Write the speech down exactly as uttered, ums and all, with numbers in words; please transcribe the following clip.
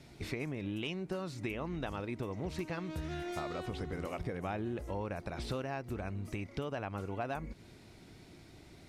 F M, lentos de Onda Madrid Todo Música. Abrazos de Pedro García de Val, hora tras hora, durante toda la madrugada.